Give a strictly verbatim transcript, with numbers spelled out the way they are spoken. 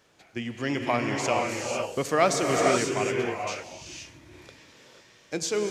that you bring upon yourself. But for us, it was really a product of watch. And so